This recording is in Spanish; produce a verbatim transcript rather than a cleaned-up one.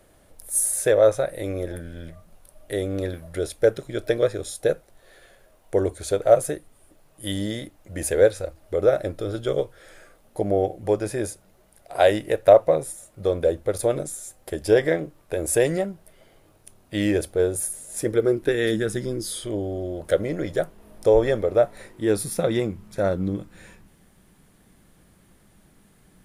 se basa en el, en el respeto que yo tengo hacia usted por lo que usted hace y viceversa, ¿verdad? Entonces yo, como vos decís, hay etapas donde hay personas que llegan, te enseñan y después simplemente ellas siguen su camino y ya, todo bien, ¿verdad? Y eso está bien, o sea, no,